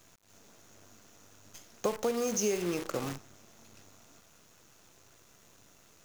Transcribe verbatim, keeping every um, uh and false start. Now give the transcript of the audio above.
по понедельникам